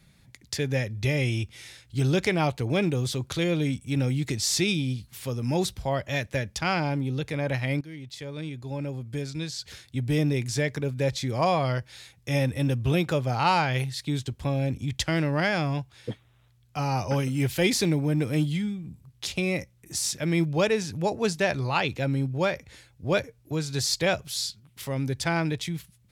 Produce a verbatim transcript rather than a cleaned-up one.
to that day, you're looking out the window. So clearly, you know, you could see for the most part at that time, you're looking at a hangar, you're chilling, you're going over business, you're being the executive that you are. And in the blink of an eye, excuse the pun, you turn around uh, or you're facing the window and you can't, I mean, what is, what was that like? I mean, what, what was the steps from the time that you